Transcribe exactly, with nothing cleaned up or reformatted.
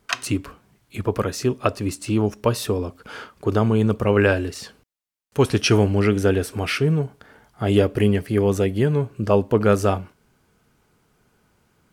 тип и попросил отвезти его в поселок, куда мы и направлялись. После чего мужик залез в машину, а я, приняв его за Гену, дал по газам.